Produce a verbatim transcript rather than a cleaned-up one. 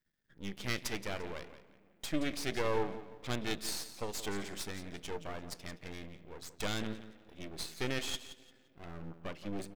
You can't take that away. Two weeks ago, pundits, pollsters were saying that Joe Biden's campaign was done, that he was finished, um, but he was